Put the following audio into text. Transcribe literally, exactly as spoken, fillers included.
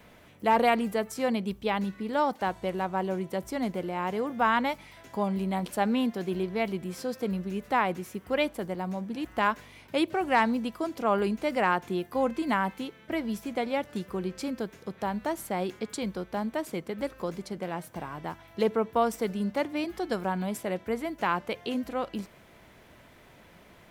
La realizzazione di piani pilota per la valorizzazione delle aree urbane con l'innalzamento dei livelli di sostenibilità e di sicurezza della mobilità e i programmi di controllo integrati e coordinati previsti dagli articoli centottantasei e centottantasette del Codice della Strada. Le proposte di intervento dovranno essere presentate entro il